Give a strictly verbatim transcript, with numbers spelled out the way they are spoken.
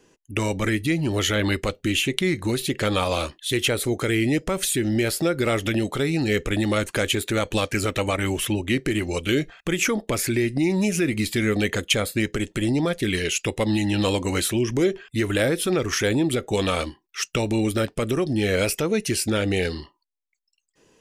Добрый день, уважаемые подписчики и гости канала. Сейчас в Украине повсеместно граждане Украины принимают в качестве оплаты за товары и услуги переводы, причем последние не зарегистрированы как частные предприниматели, что, по мнению налоговой службы, является нарушением закона. Чтобы узнать подробнее, оставайтесь с нами.